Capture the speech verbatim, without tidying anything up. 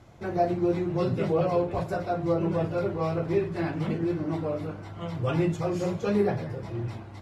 गाली गोली बोल्दै भयो अब पश्चाताप गर्नुपर्छ र गएर फेरि त्यहाँ हामी केन्द्रित हुनुपर्छ भन्ने छलफल चलिरहेको छ।